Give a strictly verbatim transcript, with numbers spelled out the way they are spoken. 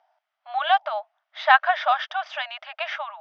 মূলত শাখা ষষ্ঠ শ্রেণী থেকে শুরু।